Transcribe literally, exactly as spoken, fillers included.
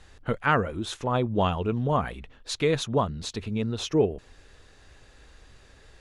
Her arrows fly wild and wide, scarce one sticking in the straw.